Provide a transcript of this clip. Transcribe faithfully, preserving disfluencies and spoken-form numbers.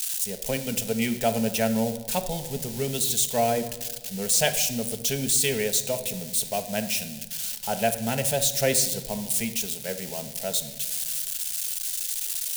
The appointment of a new Governor-General, coupled with the rumours described and the reception of the two serious documents above mentioned, had left manifest traces upon the features of everyone present.